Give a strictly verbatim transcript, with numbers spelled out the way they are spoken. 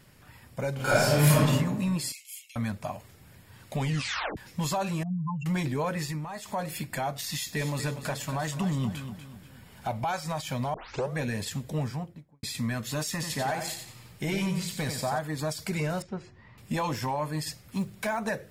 para a educação infantil e o ensino fundamental. Com isso, nos alinhamos aos melhores e mais qualificados sistemas educacionais do mundo. A Base Nacional estabelece um conjunto de conhecimentos essenciais e indispensáveis às crianças e aos jovens em cada etapa